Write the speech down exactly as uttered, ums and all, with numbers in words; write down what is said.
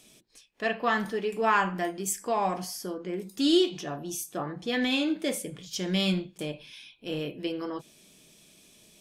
Per quanto riguarda il discorso del T, già visto ampiamente, semplicemente eh, vengono